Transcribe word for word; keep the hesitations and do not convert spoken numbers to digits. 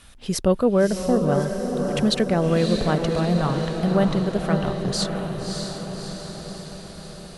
He spoke a word of farewell, which Mister Galloway replied to by a nod, and went into the front office.